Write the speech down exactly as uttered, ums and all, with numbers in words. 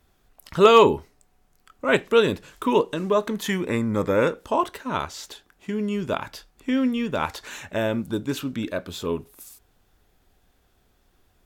Hello. Right, brilliant. Cool. And welcome to another podcast. Who knew that? Who knew that? Um, that this would be episode